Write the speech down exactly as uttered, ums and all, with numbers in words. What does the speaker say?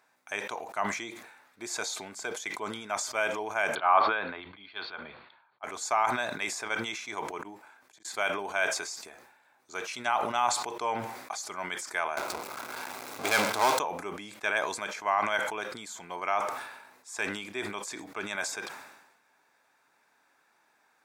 A je to okamžik, kdy se Slunce přikloní na své dlouhé dráze nejblíže Zemi a dosáhne nejsevernějšího bodu při své dlouhé cestě. Začíná u nás potom astronomické léto. Během tohoto období, které je označováno jako letní slunovrat, se nikdy v noci úplně nesetí.